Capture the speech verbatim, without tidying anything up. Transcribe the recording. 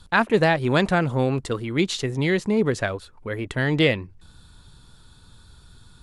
After that, he went on home till he reached his nearest neighbor's house, where he turned in.